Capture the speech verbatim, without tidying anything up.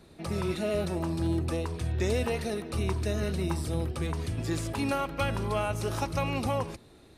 है उम्मीदें तेरे घर की दहलीजों पे, जिसकी ना परवाज़ खत्म हो।